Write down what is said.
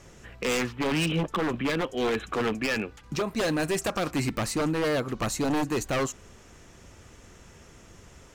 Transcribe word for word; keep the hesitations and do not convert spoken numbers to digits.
¿Es de origen colombiano o es colombiano? John P., además de esta participación de agrupaciones de Estados